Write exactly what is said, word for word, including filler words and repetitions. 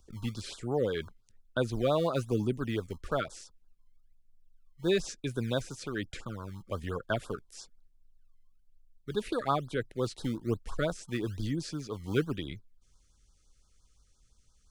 be destroyed, as well as the liberty of the press. This is the necessary term of your efforts. But if your object was to repress the abuses of liberty,